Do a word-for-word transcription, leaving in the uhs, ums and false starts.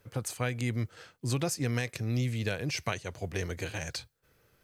Platz freigeben, sodass Ihr Mac nie wieder in Speicherprobleme gerät.